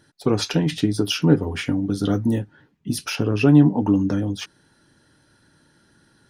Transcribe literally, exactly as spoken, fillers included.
"Coraz częściej zatrzymywał się bezradnie i z przerażeniem oglądając